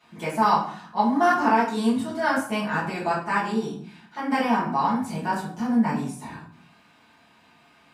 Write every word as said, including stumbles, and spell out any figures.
그래서 엄마 바라기인 초등학생 아들과 딸이 한 달에 한 번 제가 좋다는 날이 있어요.